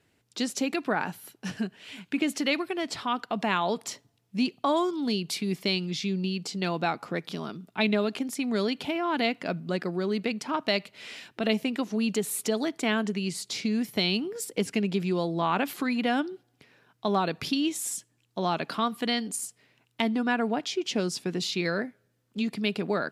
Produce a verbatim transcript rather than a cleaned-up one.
just take a breath because today we're going to talk about the only two things you need to know about curriculum. I know it can seem really chaotic, like a really big topic, but I think if we distill it down to these two things, it's going to give you a lot of freedom, a lot of peace, a lot of confidence, and no matter what you chose for this year, you can make it work.